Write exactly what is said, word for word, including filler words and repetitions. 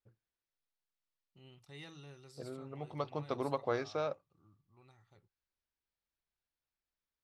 مم. هي اللي لذيذ فيها اللي المية، ممكن ما تكون المية تجربة بصراحة كويسة. لونها حلو.